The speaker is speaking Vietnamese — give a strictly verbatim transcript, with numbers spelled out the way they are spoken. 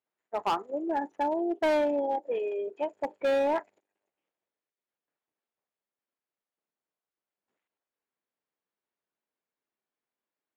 Rồi khoảng đến sáu B thì chắc ok á.